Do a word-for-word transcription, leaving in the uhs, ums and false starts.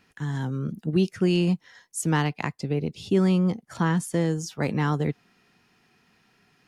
um, weekly somatic activated healing classes. Right now they're